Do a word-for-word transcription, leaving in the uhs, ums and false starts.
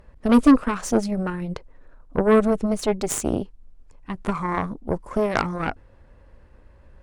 If anything crosses your mind, a word with Mister Deci at the hall will clear all up.